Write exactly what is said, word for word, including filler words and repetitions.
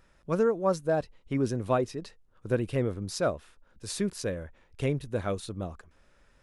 Whether it was that he was invited, or that he came of himself, the soothsayer came to the house of Malcolm.